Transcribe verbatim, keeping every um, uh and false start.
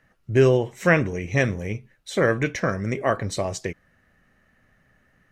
Bill "Friendly" Henley served a term in the Arkansas State.